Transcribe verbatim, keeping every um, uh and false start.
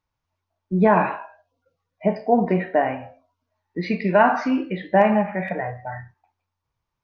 Ja, het komt dichtbij. De situatie is bijna vergelijkbaar.